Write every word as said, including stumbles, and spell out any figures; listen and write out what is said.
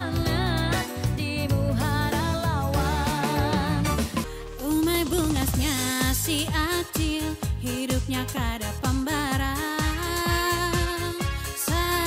di muhara lawan. Umay bungasnya si Acil, hidupnya kada pembara.